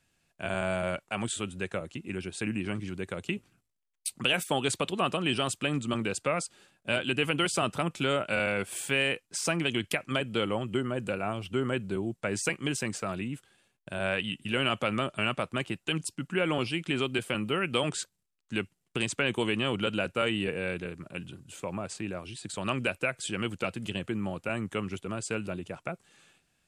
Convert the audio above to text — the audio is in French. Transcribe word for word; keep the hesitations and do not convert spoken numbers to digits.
Euh, à moins que ce soit du deck hockey. Et là, je salue les gens qui jouent au deck hockey. Bref, on risque pas trop d'entendre les gens se plaindre du manque d'espace. Euh, le Defender cent trente là, euh, fait cinq virgule quatre mètres de long, deux mètres de large, deux mètres de haut, pèse cinq mille cinq cents livres. Euh, il, il a un empattement, un empattement qui est un petit peu plus allongé que les autres Defender. Donc, le principal inconvénient, au-delà de la taille euh, le, du format assez élargi, c'est que son angle d'attaque, si jamais vous tentez de grimper une montagne, comme justement celle dans les Carpates,